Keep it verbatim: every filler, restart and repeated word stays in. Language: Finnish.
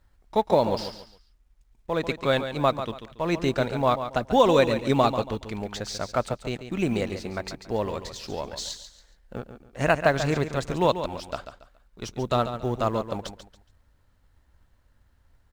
Kokoomus. Poliitikkojen imagotut, politiikan ima, tai puolueiden imagotutkimuksessa katsottiin ylimielisimmäksi puolueeksi Suomessa. Herättääkö se hirvittävästi luottamusta, jos puhutaan, puhutaan luottamuksesta?